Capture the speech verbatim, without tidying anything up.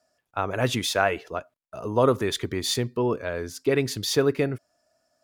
Um, and as you say, like a lot of this could be as simple as getting some silicon